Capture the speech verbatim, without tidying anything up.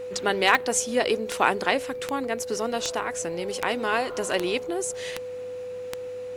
Und man merkt, dass hier eben vor allem drei Faktoren ganz besonders stark sind, nämlich einmal das Erlebnis.